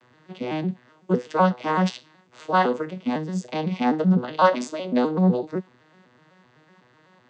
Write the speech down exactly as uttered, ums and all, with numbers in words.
Again, withdraw cash, fly over to Kansas, and hand them the money. Obviously, no normal person